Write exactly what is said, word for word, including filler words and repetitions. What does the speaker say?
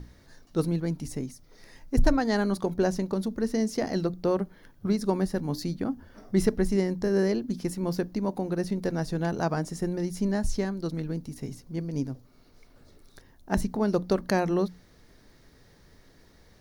dos mil veintiséis. Esta mañana nos complacen con su presencia el doctor Luis Gómez Hermosillo, vicepresidente del vigésimo séptimo Congreso Internacional Avances en Medicina, SIAM dos mil veintiséis. Bienvenido. Así como el doctor Carlos